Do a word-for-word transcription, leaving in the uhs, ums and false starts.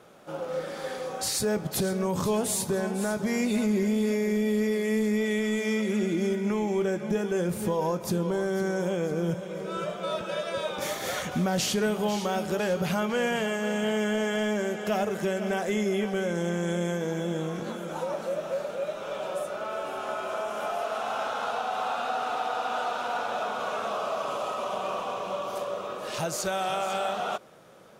سبت نخست نبی نور دل فاطمه مشرق و مغرب همه غرق نعیمه حسن